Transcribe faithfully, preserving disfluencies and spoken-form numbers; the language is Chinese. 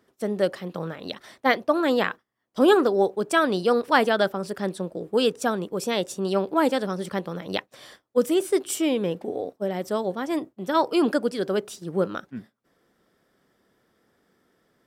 真的看东南亚，但东南亚同样的，我我叫你用外交的方式看中国，我也叫你，我现在也请你用外交的方式去看东南亚。我这一次去美国回来之后，我发现，你知道，因为我们各国记者都会提问嘛，嗯，